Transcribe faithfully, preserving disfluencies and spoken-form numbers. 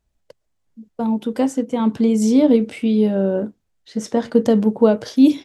Ben, en tout cas, c'était un plaisir et puis euh, j'espère que tu as beaucoup appris.